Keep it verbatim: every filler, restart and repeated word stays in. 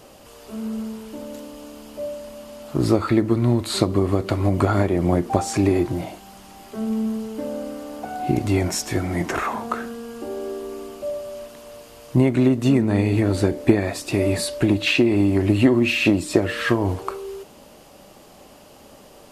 Захлебнуться бы в этом угаре, мой последний, единственный друг. Не гляди на ее запястье, из плечей ее льющийся шелк.